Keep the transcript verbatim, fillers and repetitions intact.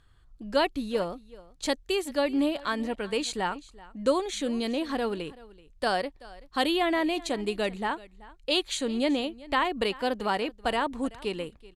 गट य, छत्तीसगढने आंध्र प्रदेशला दोन शून्यने हरवले, तर हरियाणाने चंडीगढला एक शून्यने टाय ब्रेकरद्वारे पराभूत केले.